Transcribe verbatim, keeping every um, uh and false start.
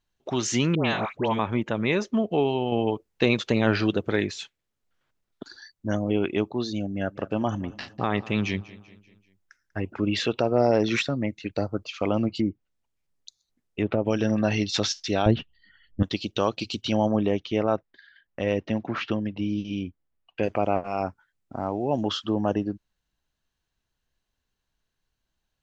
Cozinha a tua marmita mesmo ou tem, tu tem ajuda para isso? Não, eu, eu cozinho minha própria marmita. Ah, entendi. Aí por isso eu tava, justamente, eu tava te falando que eu tava olhando nas redes sociais, no TikTok, que tinha uma mulher que ela eh, tem o costume de preparar ah, o almoço do marido